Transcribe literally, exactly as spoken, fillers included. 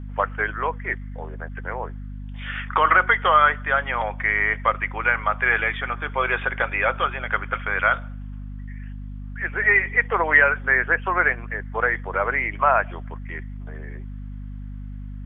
parte del bloque, obviamente me voy. Con respecto a este año que es particular en materia de elección, ¿usted podría ser candidato allí en la capital federal? Eh, esto lo voy a resolver en, eh, por ahí, por abril, mayo, porque... Eh,